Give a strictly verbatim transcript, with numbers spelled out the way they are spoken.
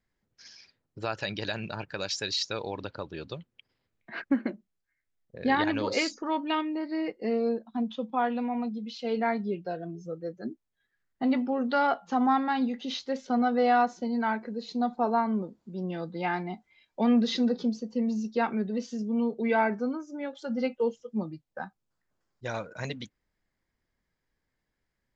Zaten gelen arkadaşlar işte orada kalıyordu. Ee, Yani yani o bu ev s- problemleri e, hani toparlamama gibi şeyler girdi aramıza dedin. Hani burada tamamen yük işte sana veya senin arkadaşına falan mı biniyordu? Yani onun dışında kimse temizlik yapmıyordu ve siz bunu uyardınız mı yoksa direkt dostluk mu bitti? ya hani bir